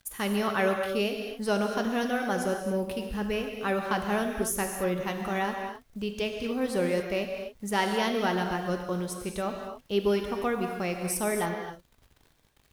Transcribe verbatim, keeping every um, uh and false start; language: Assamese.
স্থানীয় আৰক্ষীয়ে জনসাধাৰণৰ মাজত মৌখিকভাৱে আৰু সাধাৰণ পোছাক পৰিধান কৰা ডিটেক্টিভৰ জৰিয়তে জালিয়ানৱালাবাগত অনুষ্ঠিত এই বৈঠকৰ বিষয়ে গোচৰ লাভ